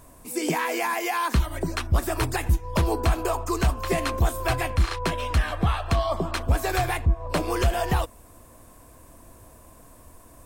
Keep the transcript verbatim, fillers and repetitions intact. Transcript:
Si ya ya ya Wase mukati Omu bando kunok Zen post bagat Adina wabo Wase bebat Omu lolo now